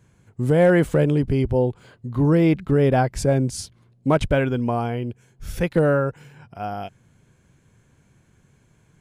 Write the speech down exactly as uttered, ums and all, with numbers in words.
Very friendly people, great, great accents, much better than mine, thicker. Uh,